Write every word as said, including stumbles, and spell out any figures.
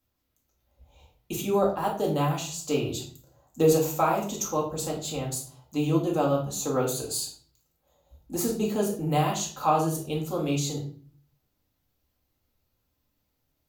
If you are at the NASH stage, there's a five to twelve percent chance that you'll develop cirrhosis. This is because NASH causes inflammation